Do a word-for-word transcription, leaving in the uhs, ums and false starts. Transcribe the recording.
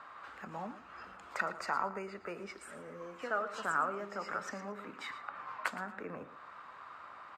tá bom? Tchau, tchau, beijo, beijos. Tchau, tchau e até o próximo vídeo. Ah, Pimenta.